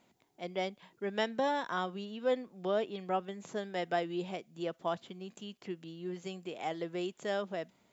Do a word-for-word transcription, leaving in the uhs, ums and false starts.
And then remember uh, we even were in Robinson whereby we had the opportunity to be using the elevator where